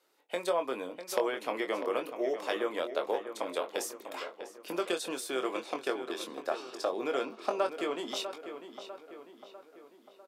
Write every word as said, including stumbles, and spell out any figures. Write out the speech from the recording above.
행정안부는 서울 경계경보는 오 발령이었다고 정정했습니다. 김덕기 아침 뉴스 여러분 함께하고 계십니다. 자, 오늘은 한낮 기온이 이십